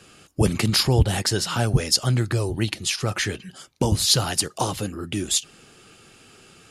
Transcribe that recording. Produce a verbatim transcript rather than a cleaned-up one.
When controlled access highways undergo reconstruction, both sides are often reduced.